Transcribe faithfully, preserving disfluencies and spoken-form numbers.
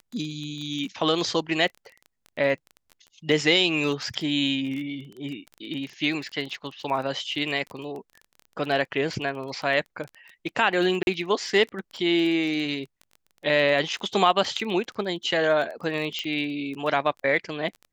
e falando sobre, né, é, desenhos que, e, e filmes que a gente costumava assistir, né, quando, quando era criança, né, na nossa época. E, cara, eu lembrei de você porque é, a gente costumava assistir muito quando a gente era, quando a gente morava perto, né?